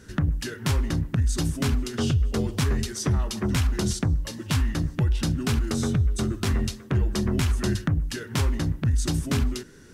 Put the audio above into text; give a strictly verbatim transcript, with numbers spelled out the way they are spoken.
Get money, be so foolish. All day is how we do this. I'm a G, but you knew this. To the beat, yo, we move it. Get money, be so foolish.